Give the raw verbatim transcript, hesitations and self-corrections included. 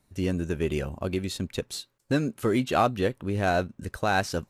at the end of the video. I'll give you some tips. Then for each object, we have the class of